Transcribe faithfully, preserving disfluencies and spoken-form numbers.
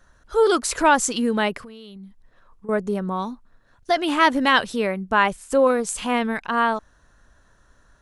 "Who looks cross at you, my queen?" roared the Amal. "Let me have him out here, and by Thor's hammer I'll—"